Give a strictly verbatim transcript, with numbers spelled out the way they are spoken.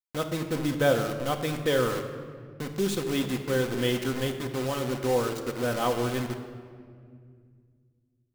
Nothing could be better, nothing fairer, conclusively declared the Major, making for one of the doors that led outward into